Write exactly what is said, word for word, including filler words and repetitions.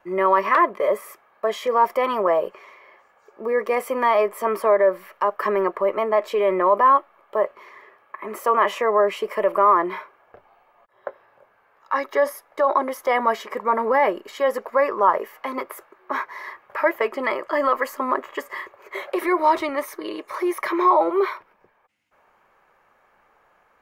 know I had this, but she left anyway. We were guessing that it's some sort of upcoming appointment that she didn't know about, but I'm still not sure where she could have gone. I just don't understand why she could run away. She has a great life, and it's perfect, and I, I love her so much. Just, if you're watching this, sweetie, please come home.